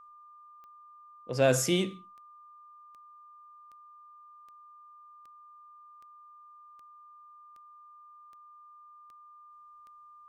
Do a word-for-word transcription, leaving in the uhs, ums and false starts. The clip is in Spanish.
O sea, sí,